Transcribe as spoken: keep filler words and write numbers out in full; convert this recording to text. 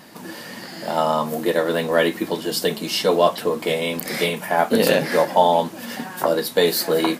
Um, we'll get everything ready. People just think you show up to a game, the game happens, yeah. and you go home. But it's basically